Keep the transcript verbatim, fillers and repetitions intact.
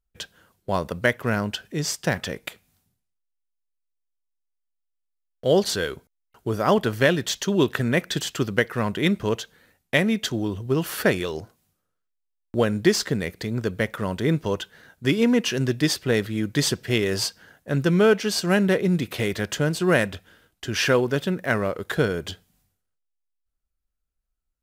while the background is static. Also, without a valid tool connected to the background input, any tool will fail. When disconnecting the background input, the image in the display view disappears and the Merge's render indicator turns red to show that an error occurred.